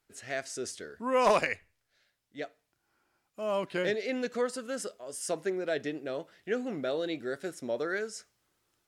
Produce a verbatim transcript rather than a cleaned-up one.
It's half-sister. Really? Yep. Oh, okay. And in the course of this, something that I didn't know, you know who Melanie Griffith's mother is?